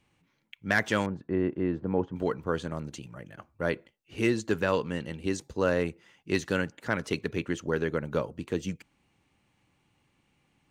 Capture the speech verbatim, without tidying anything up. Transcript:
Mac Jones is, is the most important person on the team right now, right? His development and his play is going to kind of take the Patriots where they're going to go, because you